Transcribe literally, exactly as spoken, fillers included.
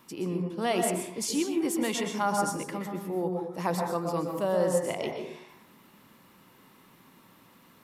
in place. Assuming this motion passes and it comes before the House of Commons on Thursday,